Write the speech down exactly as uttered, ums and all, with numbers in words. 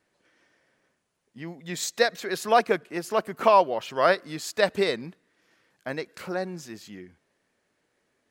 You you step through, it's like a it's like a car wash, right? You step in and it cleanses you.